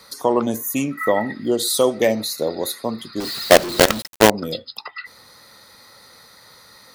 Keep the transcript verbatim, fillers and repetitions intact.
Colony theme song "You're So Gangsta" was contributed by Frank Romeo.